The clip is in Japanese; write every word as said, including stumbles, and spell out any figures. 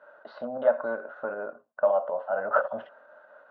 侵略する側とされる側